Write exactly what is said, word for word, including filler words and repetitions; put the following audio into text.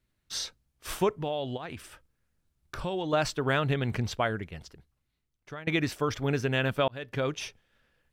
football life coalesced around him and conspired against him. Trying to get his first win as an N F L head coach.